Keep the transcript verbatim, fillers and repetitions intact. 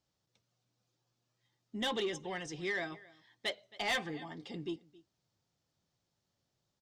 Nobody is born as a hero, but everyone can be